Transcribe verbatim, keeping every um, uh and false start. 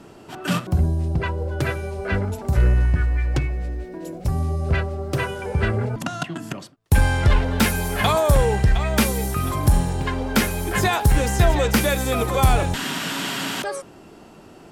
Better than the bottom.